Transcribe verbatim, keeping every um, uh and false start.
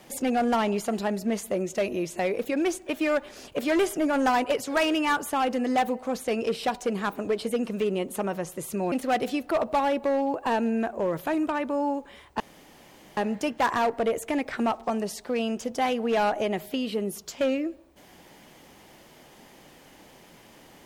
Listening online, you sometimes miss things, don't you? So if you're miss, if you're if you're listening online, it's raining outside and the level crossing is shut in Havant, which is inconvenient some of us this morning. So if you've got a Bible um, or a phone Bible, um, dig that out. But it's going to come up on the screen. Today we are in Ephesians two.